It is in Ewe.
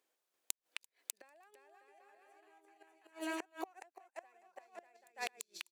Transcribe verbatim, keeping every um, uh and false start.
Dalaŋuwo kɔ eƒe tayitayi